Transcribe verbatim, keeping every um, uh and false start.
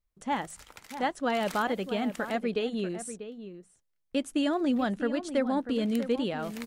test. That's why I bought it again for everyday use. It's the only one for which there won't be a new video.